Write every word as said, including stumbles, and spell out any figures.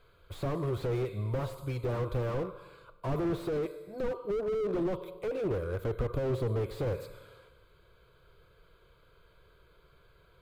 Some who say it must be downtown. Others say, no, we're willing to look anywhere if a proposal makes sense.